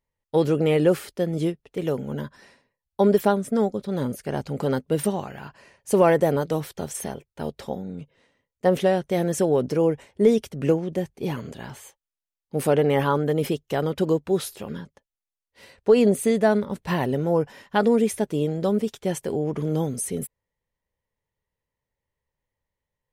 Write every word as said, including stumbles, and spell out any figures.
och drog ner luften djupt i lungorna. Om det fanns något hon önskade att hon kunnat bevara, så var det denna doft av sälta och tång. Den flöt i hennes ådror, likt blodet i andras. Hon förde ner handen i fickan och tog upp ostronet. På insidan av pärlemor hade hon ristat in de viktigaste ord hon någonsin